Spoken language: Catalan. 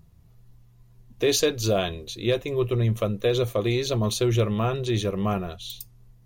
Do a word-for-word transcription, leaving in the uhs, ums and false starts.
Té setze anys i ha tingut una infantesa feliç amb els seus germans i germanes.